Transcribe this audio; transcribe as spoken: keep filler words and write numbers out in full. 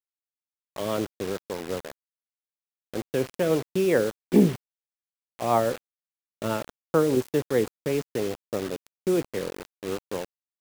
onto this little river. And so shown here are uh, per luciferase tracing from the pituitary peripheral